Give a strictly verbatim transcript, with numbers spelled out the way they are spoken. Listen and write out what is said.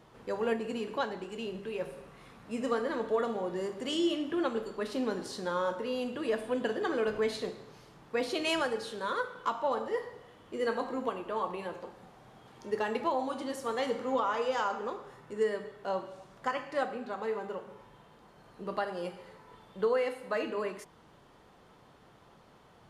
எவ்வளோ டிகிரி இருக்கோ அந்த டிகிரி இன்ட்டு எஃப். இது வந்து நம்ம போடும்போது த்ரீ இன்ட்டு நம்மளுக்கு கொஷின் வந்துடுச்சுன்னா த்ரீ இன்ட்டு எஃப்ன்றது நம்மளோட கொஷின் கொஷினே வந்துடுச்சுன்னா அப்போ வந்து இது நம்ம ப்ரூவ் பண்ணிட்டோம் அப்படின்னு அர்த்தம். இது கண்டிப்பாக ஹோமோஜினஸ் வந்தால் இது ப்ரூவ் ஆகவே ஆகணும். இது கரெக்டு அப்படின்ற மாதிரி வந்துடும். இப்போ பாருங்கள், to F by to X